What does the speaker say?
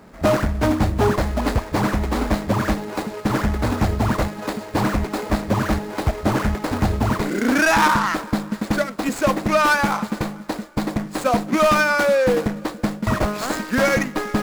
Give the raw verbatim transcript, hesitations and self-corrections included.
Junkie supplier, supplier, scary.